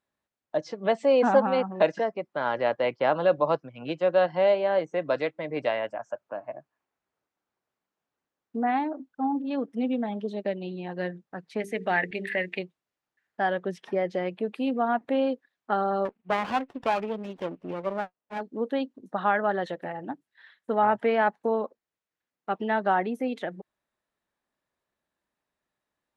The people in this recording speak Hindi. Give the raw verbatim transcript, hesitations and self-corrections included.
अच्छा, वैसे ये हाँ, सब में हाँ, हाँ। खर्चा कितना आ जाता है? क्या मतलब बहुत महँगी जगह है या इसे बजट में भी जाया जा सकता है? मैं कहूँगी ये उतनी भी महँगी जगह नहीं है, अगर अच्छे से बार्गिन करके सारा कुछ किया जाए क्योंकि वहाँ पे अ, बाहर की गाड़ियाँ नहीं चलती है। अगर वहाँ वो तो एक पहाड़ वाला जगह है ना, तो वहाँ हाँ। पे आपको अपना गाड़ी से ही ट्र